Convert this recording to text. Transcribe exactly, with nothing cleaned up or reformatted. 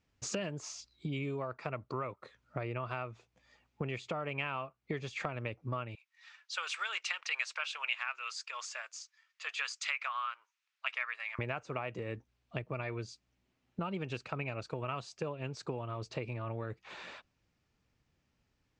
sense, you are kind of broke, right? You don't have, when you're starting out, you're just trying to make money. So it's really tempting, especially when you have those skill sets, to just take on like everything. I mean, that's what I did. Like when I was not even just coming out of school, when I was still in school and I was taking on work.